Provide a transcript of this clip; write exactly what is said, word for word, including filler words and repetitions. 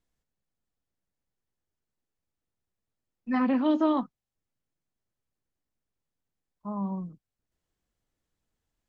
なるほど。ああ、